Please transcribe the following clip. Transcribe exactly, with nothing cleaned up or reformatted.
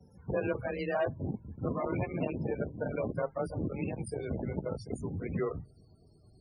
La localidad probablemente la etapa pasan podrían ser del Cretácico superior.